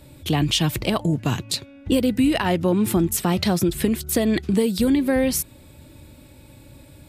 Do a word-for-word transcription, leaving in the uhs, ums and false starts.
Landschaft erobert. Ihr Debütalbum von zweitausendfünfzehn, The Universe,